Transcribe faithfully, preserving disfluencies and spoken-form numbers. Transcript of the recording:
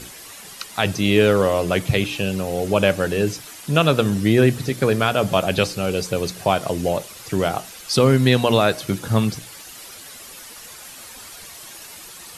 idea or location or whatever it is. None of them really particularly matter, but I just noticed there was quite a lot throughout. So, Mere Modelites, we've come to